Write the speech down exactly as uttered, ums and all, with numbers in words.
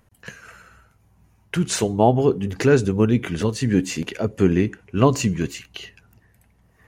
Toutes sont membres d'une classe de molécules antibiotiques appelées lantibiotiques.